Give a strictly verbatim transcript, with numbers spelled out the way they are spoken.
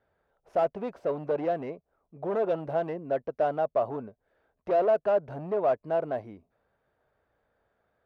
सात्विक सौंदर्याने गुणगंधाने नटताना पाहून त्याला का धन्य वाटणार नाही?